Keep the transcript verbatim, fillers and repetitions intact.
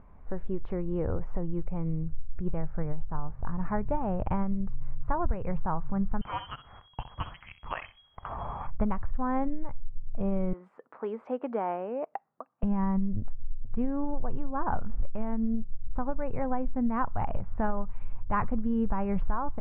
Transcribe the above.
for future you, so you can be there for yourself on a hard day and celebrate yourself when something. The next one is please take a day and do what you love and celebrate your life in that way. So that could be by yourself.